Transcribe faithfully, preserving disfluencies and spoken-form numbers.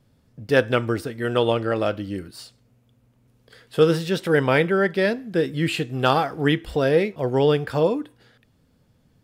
dead numbers that you're no longer allowed to use. So this is just a reminder again that you should not replay a rolling code.